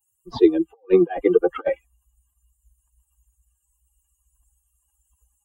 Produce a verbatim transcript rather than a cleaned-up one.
and falling back into the tray.